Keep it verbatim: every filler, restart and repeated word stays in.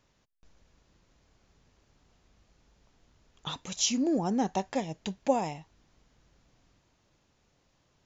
а почему она такая тупая